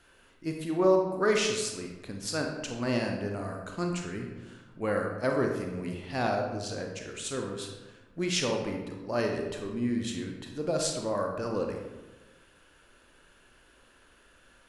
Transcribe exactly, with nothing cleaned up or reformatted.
If you will graciously consent to land in our country, where everything we have is at your service, we shall be delighted to amuse you to the best of our ability.